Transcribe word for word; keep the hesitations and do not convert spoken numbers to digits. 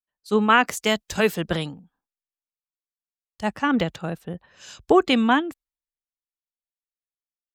so mag's der Teufel bringen. Da kam der Teufel, bot dem Mann